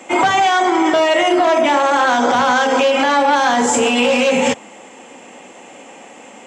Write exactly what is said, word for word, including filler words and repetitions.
पैगंबर को या आका के नवासे